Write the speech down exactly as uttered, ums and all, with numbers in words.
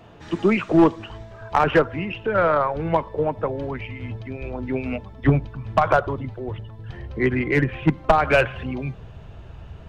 do esgoto. Haja vista uma conta hoje de um, de um, de um pagador de imposto. Ele, ele se paga assim um